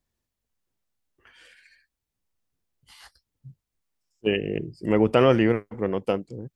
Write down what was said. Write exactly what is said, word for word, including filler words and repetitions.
Sí, sí, me gustan los libros, pero no tanto, ¿eh?